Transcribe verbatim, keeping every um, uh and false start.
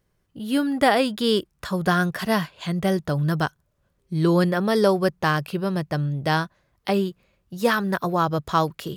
ꯌꯨꯝꯗ ꯑꯩꯒꯤ ꯊꯧꯗꯥꯡ ꯈꯔ ꯍꯦꯟꯗꯜ ꯇꯧꯅꯕ ꯂꯣꯟ ꯑꯃ ꯂꯧꯕ ꯇꯥꯈꯤꯕ ꯃꯇꯝꯗ ꯑꯩ ꯌꯥꯝꯅ ꯑꯋꯥꯕ ꯐꯥꯎꯈꯤ꯫